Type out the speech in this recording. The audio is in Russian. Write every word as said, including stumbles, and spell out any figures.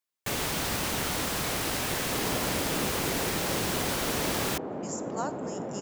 бесплатные